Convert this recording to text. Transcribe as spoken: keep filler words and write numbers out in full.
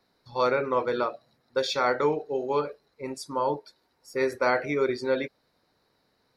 Horror novella "The Shadow over Innsmouth" says that he originally